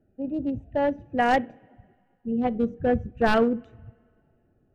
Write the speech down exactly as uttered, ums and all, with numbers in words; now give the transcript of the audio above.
We discussed flood, we have discussed drought,